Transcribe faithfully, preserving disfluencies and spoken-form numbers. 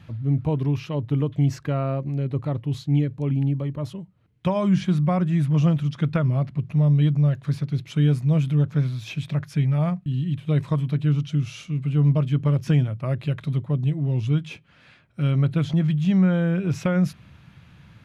podróż od lotniska do Kartus nie po linii bypassu? To już jest bardziej złożony troszeczkę temat, bo tu mamy jedna kwestia to jest przejezdność, druga kwestia to jest sieć trakcyjna i, i tutaj wchodzą takie rzeczy już, powiedziałbym, bardziej operacyjne, tak? Jak to dokładnie ułożyć. My też nie widzimy sensu